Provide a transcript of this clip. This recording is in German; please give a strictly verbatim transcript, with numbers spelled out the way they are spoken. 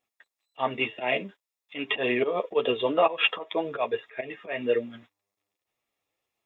Am Design, Interieur oder Sonderausstattung gab es keine Veränderungen.